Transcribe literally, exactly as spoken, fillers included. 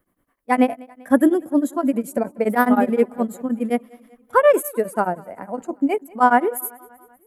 Yani kadının konuşma dili işte bak beden dili, konuşma dili para istiyor sadece. Yani o çok net, bariz.